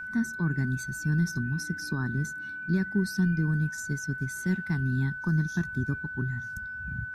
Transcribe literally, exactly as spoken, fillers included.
Estas organizaciones homosexuales le acusan de un exceso de cercanía con el Partido Popular.